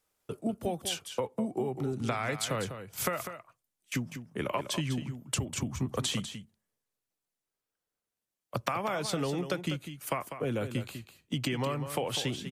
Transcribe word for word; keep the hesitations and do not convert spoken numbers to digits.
ubrugt og uåbnet legetøj før jul, eller op til jul to tusind og ti. Og der var altså nogen, der gik frem, eller gik i gemmeren for at se,